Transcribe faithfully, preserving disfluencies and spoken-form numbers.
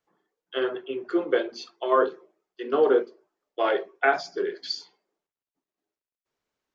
and incumbents are denoted by asterisks.